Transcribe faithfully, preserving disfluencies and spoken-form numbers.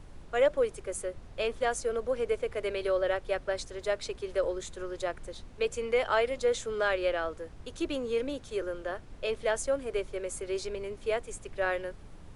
Para politikası, enflasyonu bu hedefe kademeli olarak yaklaştıracak şekilde oluşturulacaktır. Metinde ayrıca şunlar yer aldı. iki bin yirmi iki yılında, enflasyon hedeflemesi rejiminin fiyat istikrarını